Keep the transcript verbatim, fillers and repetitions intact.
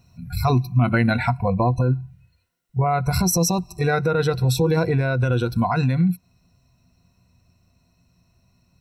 خلط ما بين الحق والباطل، وتخصصت إلى درجة وصولها إلى درجة معلم.